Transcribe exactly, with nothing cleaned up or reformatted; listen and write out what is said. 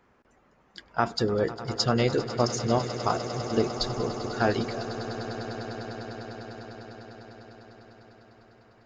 Afterward, a tornado caused the north part of Lake Tohopekaliga.